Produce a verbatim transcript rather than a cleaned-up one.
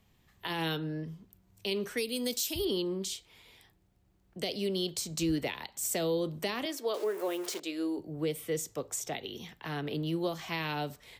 um, and creating the change that you need to do that. So that is what we're going to do with this book study. Um, and you will have